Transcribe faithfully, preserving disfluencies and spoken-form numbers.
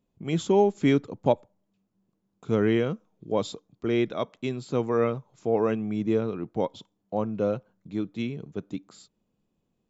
Miso-filled pop career was played up in several foreign media reports on the guilty verdicts